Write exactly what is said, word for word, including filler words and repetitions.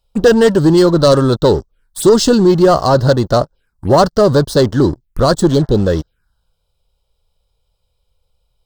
Internet వినియోగదారులతో social media ఆధారిత వార్తా వెబ్సైట్లు ప్రాచుర్యం పొందాయి.